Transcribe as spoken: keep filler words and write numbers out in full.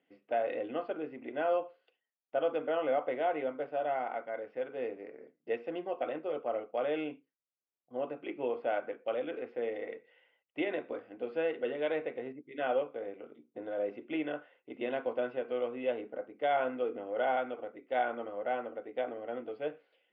Está, el no ser disciplinado, tarde o temprano le va a pegar y va a empezar a, a carecer de, de- de ese mismo talento del- para el cual él, ¿cómo te explico? O sea, del cual él se tiene, pues. Entonces va a llegar este que es disciplinado, que lo- tiene la disciplina y tiene la constancia todos los días y practicando y mejorando, practicando, mejorando, practicando, mejorando. Entonces